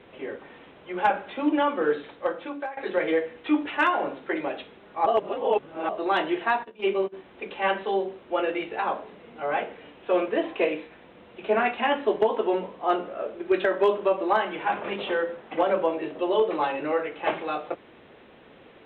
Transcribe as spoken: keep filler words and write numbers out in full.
here. You have two numbers, or two factors right here, two pounds pretty much off, off the line. You have to be able to cancel one of these out, all right? So in this case, you cannot cancel both of them, on, uh, which are both above the line. You have to make sure one of them is below the line in order to cancel out some